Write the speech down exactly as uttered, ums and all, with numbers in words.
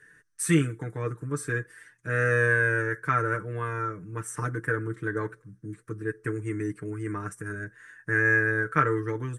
Sim, concordo com você. É, cara, uma, uma saga que era muito legal, que, que poderia ter um remake ou um remaster, né? É, cara, os jogos